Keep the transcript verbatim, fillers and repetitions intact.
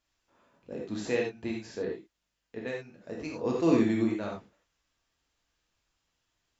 like to send things, right? And then I think auto will be good enough.